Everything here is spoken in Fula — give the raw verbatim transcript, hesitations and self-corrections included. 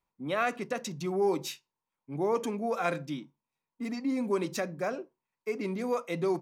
nyaaki tati diwooji, gootu ngu ardi, ɗiɗi ɗi ngoni caggal, e ɗi ndiwo e dow